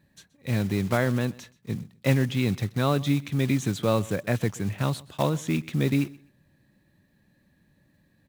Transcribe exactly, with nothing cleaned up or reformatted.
and the Environment, Energy and Technology Committees, as well as the Ethics and House Policy Committee.